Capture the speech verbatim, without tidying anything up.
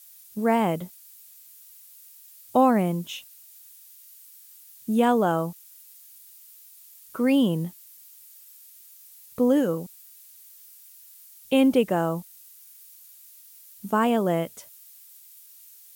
red, orange, yellow, green, blue, indigo, violet,